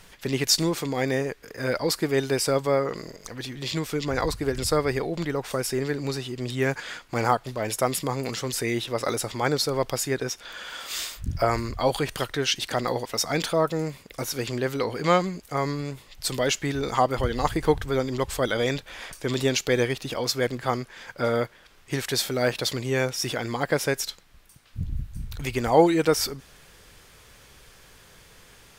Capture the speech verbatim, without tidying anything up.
wenn ich jetzt nur für meine äh, ausgewählte Server, wenn ich nur für meinen ausgewählten Server hier oben die Logfiles sehen will, muss ich eben hier meinen Haken bei Instanz machen und schon sehe ich, was alles auf meinem Server passiert ist. Ähm, auch recht praktisch, ich kann auch etwas eintragen, aus welchem Level auch immer. Ähm, zum Beispiel habe heute nachgeguckt, wird dann im Logfile erwähnt, wenn man die dann später richtig auswerten kann, äh, hilft es vielleicht, dass man hier sich einen Marker setzt. Wie genau ihr das